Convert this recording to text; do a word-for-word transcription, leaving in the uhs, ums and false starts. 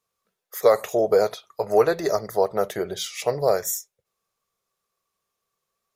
fragt Robert, obwohl er die Antwort natürlich schon weiß.